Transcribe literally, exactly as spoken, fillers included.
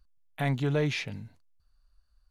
angulation,